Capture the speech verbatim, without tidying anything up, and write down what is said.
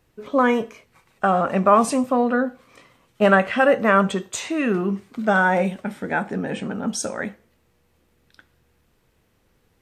plank uh, embossing folder, and I cut it down to two by, I forgot the measurement, I'm sorry.